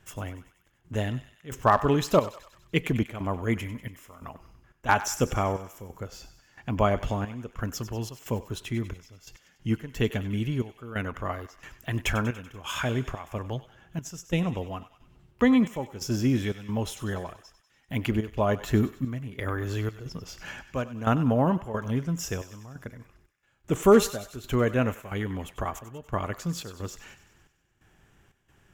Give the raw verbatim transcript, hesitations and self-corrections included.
flame. Then, if properly stoked, it can become a raging inferno. That's the power of focus. And by applying the principles of focus to your business, you can take a mediocre enterprise and turn it into a highly profitable and sustainable one. Bringing focus is easier than most realize and can be applied to many areas of your business, but none more importantly than sales and marketing. The first step is to identify your most profitable products and services